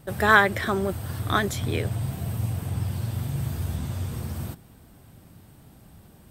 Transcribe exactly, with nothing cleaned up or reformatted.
of God come onto you.